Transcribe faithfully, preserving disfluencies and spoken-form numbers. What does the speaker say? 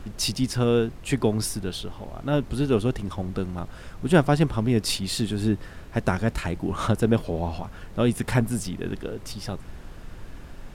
骑机车去公司的时候啊，那不是有时候停红灯吗？我居然发现旁边的骑士就是还打开台鼓，然后在那边滑滑滑，然后一直看自己的这个绩效。